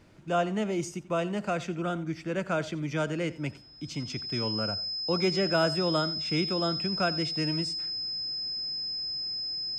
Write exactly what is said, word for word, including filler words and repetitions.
İstiklaline ve istikbaline karşı duran güçlere karşı mücadele etmek için çıktı yollara. O gece gazi olan, şehit olan tüm kardeşlerimiz